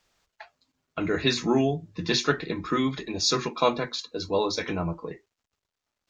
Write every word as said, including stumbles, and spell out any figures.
Under his rule, the district improved in the social context as well as economically.